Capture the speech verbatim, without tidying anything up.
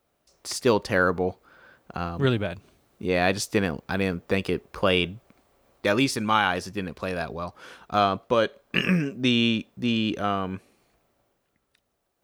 still terrible. Um, really bad. Yeah, I just didn't. I didn't think it played. At least in my eyes, it didn't play that well. Uh, but the the um,